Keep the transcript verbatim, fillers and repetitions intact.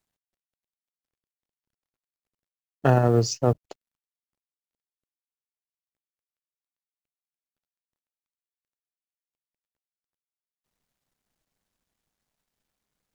آه بالظبط.